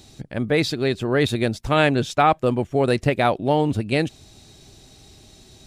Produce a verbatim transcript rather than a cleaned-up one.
And basically, it's a race against time to stop them before they take out loans against you.